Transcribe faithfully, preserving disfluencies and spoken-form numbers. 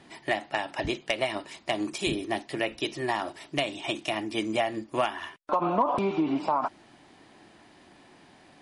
และป่าผลิตไปแล้วดังที่นักธุรกิจลาวได้ให้การยืนยันว่ากำหนดที่ดินสาม